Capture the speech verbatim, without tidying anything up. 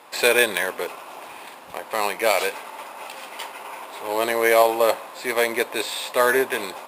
set in there, but I finally got it. So anyway, I'll uh, see if I can get this started and